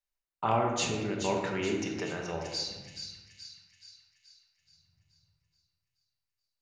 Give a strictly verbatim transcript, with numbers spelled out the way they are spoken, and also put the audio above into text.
Are children more creative than adults?